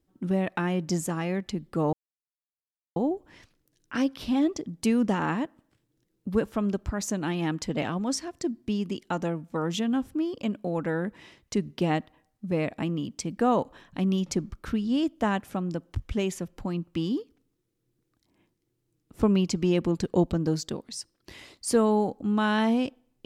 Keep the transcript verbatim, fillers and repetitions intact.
where I desire to go, I can't do that with, from the person I am today. I almost have to be the other version of me in order to get where I need to go. I need to create that from the place of point B for me to be able to open those doors. So my